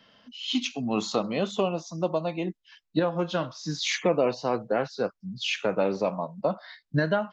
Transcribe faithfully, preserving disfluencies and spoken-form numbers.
hiç umursamıyor. Sonrasında bana gelip ya hocam siz şu kadar saat ders yaptınız şu kadar zamanda. Neden